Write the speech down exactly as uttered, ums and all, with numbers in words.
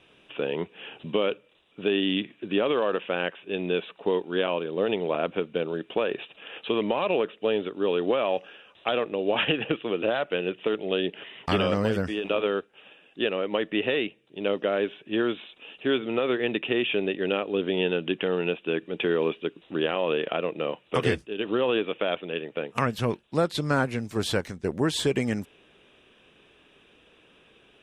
thing, but the the other artifacts in this, quote, reality learning lab have been replaced. So the model explains it really well. I don't know why this would happen. It's certainly, you I don't know, know it either. might be another, you know, it might be, hey, you know, guys, here's here's another indication that you're not living in a deterministic, materialistic reality. I don't know. But okay. it, it really is a fascinating thing. All right, so let's imagine for a second that we're sitting in